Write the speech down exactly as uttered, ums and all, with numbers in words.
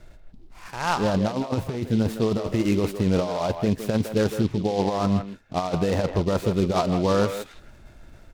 How? Yeah, not a lot of faith in this Philadelphia Eagles team at all. I think since their Super Bowl run, uh, they have progressively gotten worse.